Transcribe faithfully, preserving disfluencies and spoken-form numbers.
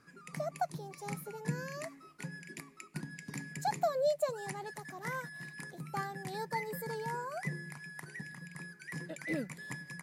ちょっと緊張するな。ちょっとお兄ちゃんに言われたから一旦ミュートにするよ。